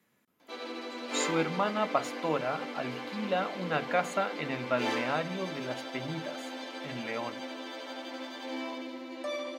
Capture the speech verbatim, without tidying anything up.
Su hermana Pastora alquila una casa en el balneario de Las Peñitas, en León.